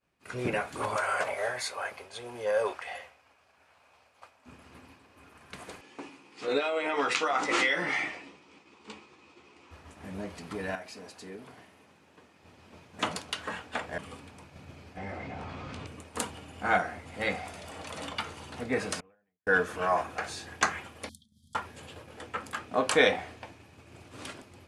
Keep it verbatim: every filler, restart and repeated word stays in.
cleanup going on here so I can zoom you out. So now we have our sprocket here. I'd like to get access to. There we go. Alright, hey. I guess it's a learning curve for all of us. Okay.